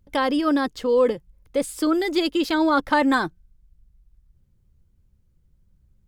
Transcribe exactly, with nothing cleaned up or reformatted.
कारी होना छोड़ ते सुन जे किश अ'ऊं आखा'रनां।